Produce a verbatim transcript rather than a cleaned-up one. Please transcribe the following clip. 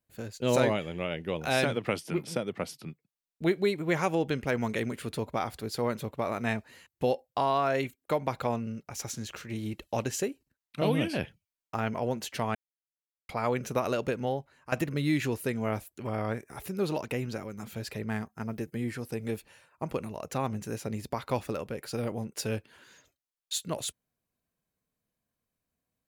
first. Oh, so, all right then, right, go on. Um, set the precedent. We, set the precedent. We we we have all been playing one game, which we'll talk about afterwards. So I won't talk about that now. But I've gone back on Assassin's Creed Odyssey. Oh, oh nice. yeah. Um, I want to try and plow into that a little bit more. I did my usual thing where I where I, I think there was a lot of games out when that first came out, and I did my usual thing of I'm putting a lot of time into this. I need to back off a little bit because I don't want to not.